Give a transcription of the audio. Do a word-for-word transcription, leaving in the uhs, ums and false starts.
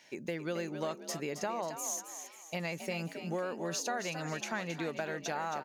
They really look to the adults. And I think we're we're starting and we're trying to do a better job